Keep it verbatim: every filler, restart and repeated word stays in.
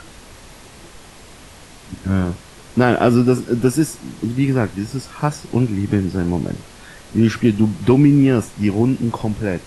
Ja. Nein, also das, das ist, wie gesagt, das ist Hass und Liebe in seinem Moment. Dieses Spiel, du dominierst die Runden komplett.